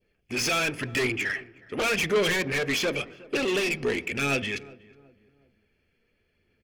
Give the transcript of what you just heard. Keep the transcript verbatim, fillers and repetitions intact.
Designed for danger. So why don't you go ahead and have yourself a little lady break, and I'll just